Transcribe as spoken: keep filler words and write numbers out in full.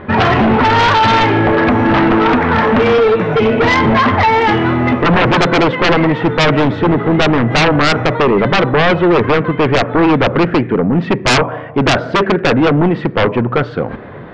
Promovida pela Escola Municipal de Ensino Fundamental Marta Pereira Barbosa, o evento teve apoio da Prefeitura Municipal e da Secretaria Municipal de Educação.